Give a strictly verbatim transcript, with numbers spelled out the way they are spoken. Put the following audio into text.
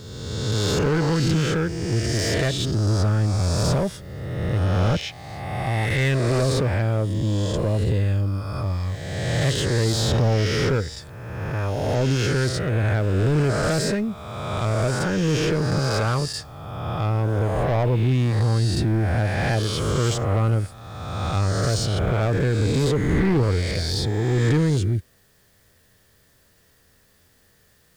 sketch design itself. And we also have the twelve A M uh, X-ray skull shirt. Now, all these shirts are going to have a limited pressing. Uh, by the time this show comes out, um, they're probably going to have had its first run of uh, presses put out there, but these are pre-orders, guys. So what we're doing is we